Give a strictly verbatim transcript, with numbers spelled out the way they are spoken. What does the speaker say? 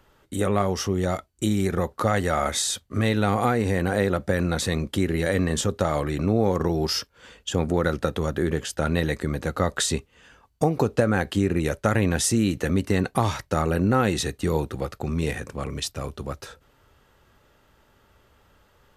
ja lausuja Iiro Kajas. Meillä on aiheena Eila Pennasen kirja Ennen sotaa oli nuoruus. Se on vuodelta tuhatyhdeksänsataaneljäkymmentäkaksi. Onko tämä kirja tarina siitä, miten ahtaalle naiset joutuvat, kun miehet valmistautuvat